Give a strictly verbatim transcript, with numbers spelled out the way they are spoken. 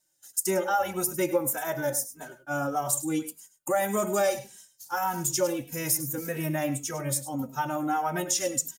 Steel Alley was the big one for Edless uh, last week. Graham Rodway and Johnny Pearson, familiar names, join us on the panel. Now, I mentioned